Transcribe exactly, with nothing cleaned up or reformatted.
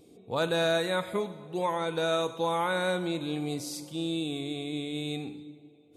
ولا يحض على طعام المسكين